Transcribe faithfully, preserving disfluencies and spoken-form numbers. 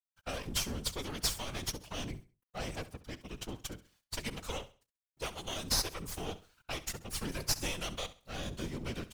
uh, insurance, whether it's financial planning, they have the people to talk to. So give them a call, double nine seven four eight triple three. That's their number, and uh, you'll meet a